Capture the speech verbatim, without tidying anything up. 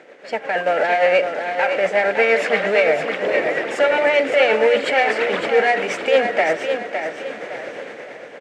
Chacalón, a, a pesar de eso llueve. Somos gente de muchas culturas distintas.